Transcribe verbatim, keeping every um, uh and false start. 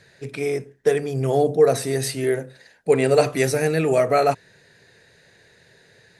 y que terminó, por así decir, poniendo las piezas en el lugar para la